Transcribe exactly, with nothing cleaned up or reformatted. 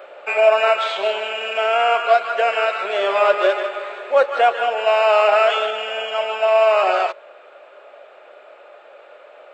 نفس ما قدمت لغد واتقوا الله إن الله